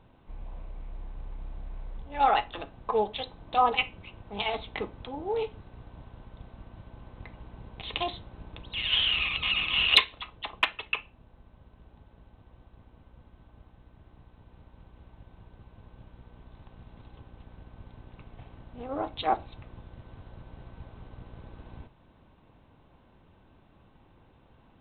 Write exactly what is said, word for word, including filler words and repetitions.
Alright, tämä kutsut tuonne. Äsken tuli. Äsken. Roger.